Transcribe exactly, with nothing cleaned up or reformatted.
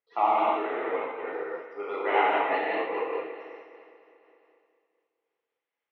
common during the winter with a random neighborhood.